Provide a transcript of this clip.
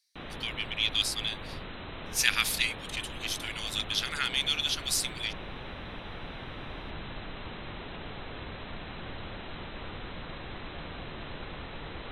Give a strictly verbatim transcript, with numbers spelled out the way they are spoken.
دیدار می‌بینی یه داستان سه هفته‌ای بود که طول کشید تا اینا آزاد بشن. همه اینا رو داشتن با سیمولیشن